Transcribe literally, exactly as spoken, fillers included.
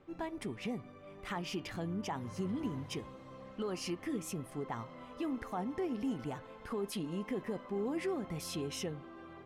班主任，他是成长引领者，落实个性辅导，用团队力量托举一个个薄弱的学生。